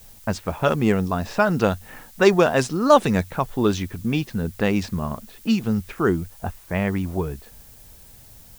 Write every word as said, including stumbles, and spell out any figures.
As for Hermia and Lysander, they were as loving a couple as you could meet in a day's march, even through a fairy wood.